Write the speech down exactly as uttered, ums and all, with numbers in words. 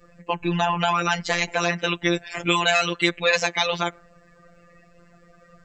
porque una, una avalancha es calenta lo que logra, lo que puede sacar los